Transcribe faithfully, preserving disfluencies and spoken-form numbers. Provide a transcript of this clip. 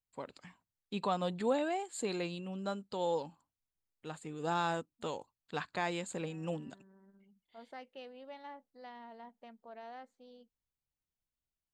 fuerte. Y cuando llueve, se le inundan todo. La ciudad, todo. Las calles se le inundan. Mm, o sea que viven las, la- las temporadas así